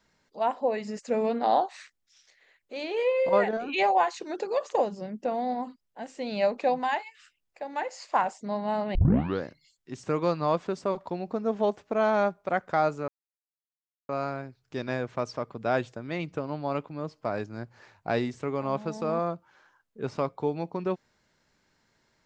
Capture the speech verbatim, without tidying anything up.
o arroz estrogonofe e, Olha, e eu acho muito gostoso. Então, assim, é o que eu mais, que eu mais faço normalmente. estrogonofe eu só como quando eu volto pra, pra casa. Porque, né, eu faço faculdade também, então eu não moro com meus pais, né? Aí estrogonofe eu Ah, só, eu só como quando eu